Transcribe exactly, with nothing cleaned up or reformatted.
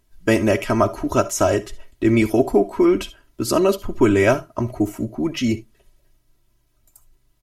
war in der Kamakura-Zeit der Miroku-Kult besonders populär am Kōfuku-ji.